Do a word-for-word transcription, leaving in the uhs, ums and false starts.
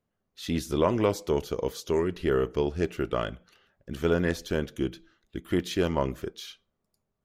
She is the long-lost daughter of storied hero Bill Heterodyne and villainess-turned-good Lucretia Mongvich.